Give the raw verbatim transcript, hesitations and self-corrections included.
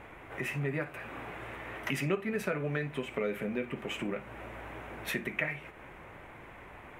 es inmediata. Y si no tienes argumentos para defender tu postura, se te cae.